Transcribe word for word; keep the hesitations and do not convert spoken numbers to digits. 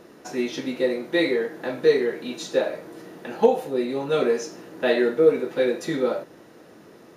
capacity should be getting bigger and bigger each day. And hopefully you'll notice that your ability to play the tuba